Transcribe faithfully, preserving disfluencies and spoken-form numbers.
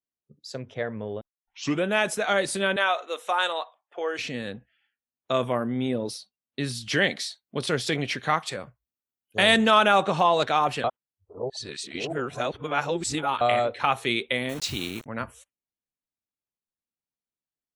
some caramel. So then that's the, all right. So now, now the final portion of our meals is drinks. What's our signature cocktail? Right. And non-alcoholic option. Uh, and coffee and tea. We're not